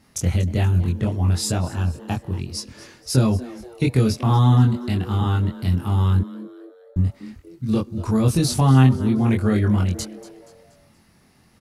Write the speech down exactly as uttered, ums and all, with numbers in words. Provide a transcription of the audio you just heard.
to head down. We don't want to sell out of equities. So it goes on and on and on. Look, growth is fine. We want to grow your money too.